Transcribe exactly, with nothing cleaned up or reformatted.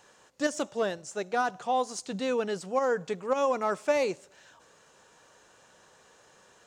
disciplines that God calls us to do in His Word to grow in our faith.